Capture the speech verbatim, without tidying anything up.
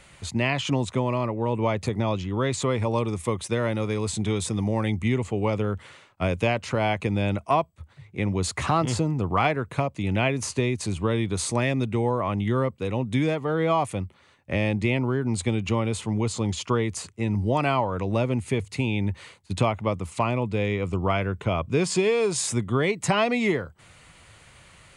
This Nationals going on at Worldwide Technology Raceway. Hello to the folks there. I know they listen to us in the morning. Beautiful weather uh, at that track. And then up in Wisconsin, mm. the Ryder Cup, the United States is ready to slam the door on Europe. They don't do that very often. And Dan Reardon's going to join us from Whistling Straits in one hour at eleven fifteen to talk about the final day of the Ryder Cup. This is the great time of year